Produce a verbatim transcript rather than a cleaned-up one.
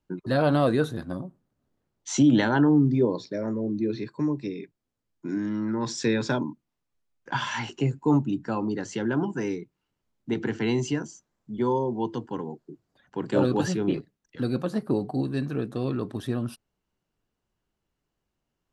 Le ha ganado a dioses, ¿no? Sí, le ha ganado un dios, le ha ganado un dios, y es como que, mm, no sé, o sea, ah, es que es complicado. Mira, si hablamos de, de preferencias, yo voto por Goku, porque Claro, lo que Goku ha pasa es sido mi que, lo que pasa es que Goku dentro de todo lo pusieron